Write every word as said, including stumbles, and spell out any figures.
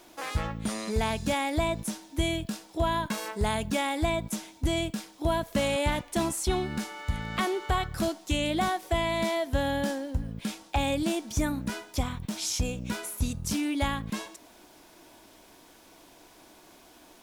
La galette des rois, la galette des rois. Fais attention à ne pas croquer la fève. Elle est bien cachée si tu la